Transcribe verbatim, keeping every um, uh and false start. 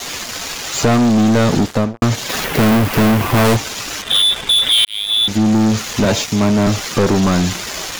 Sang Nila Utama, Keng Keng Hao, Zulu Lakshmana Perumal.